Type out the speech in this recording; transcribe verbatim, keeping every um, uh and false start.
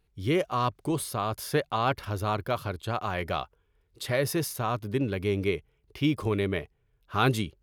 یہ آپ کو سات سے آٹھ ہزار کا خرچہ آئے گا، چھ سے سات دن لگیں گے ٹھیک ہونے میں، ہاں جی۔